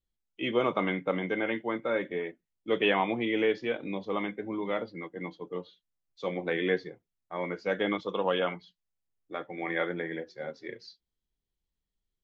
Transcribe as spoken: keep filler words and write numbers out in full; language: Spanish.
Y bueno, también, también tener en cuenta de que lo que llamamos iglesia no solamente es un lugar, sino que nosotros somos la iglesia, a donde sea que nosotros vayamos, la comunidad de la iglesia, así es.